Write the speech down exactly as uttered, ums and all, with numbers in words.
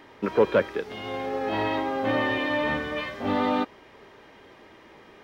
protected.